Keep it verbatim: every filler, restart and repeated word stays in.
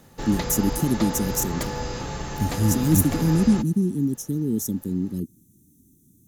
Yeah, so they cut at the exact same time. Mm-hmm. So I was thinking, oh, maybe, maybe in the trailer or something, like,